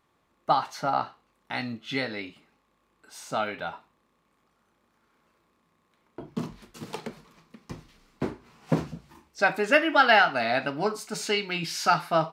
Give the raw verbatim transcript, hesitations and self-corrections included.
butter and jelly soda. So if there's anyone out there that wants to see me suffer